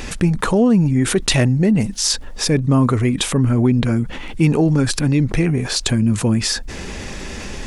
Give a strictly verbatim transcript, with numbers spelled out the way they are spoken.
"I've been calling you for ten minutes," said Marguerite from her window, in almost an imperious tone of voice.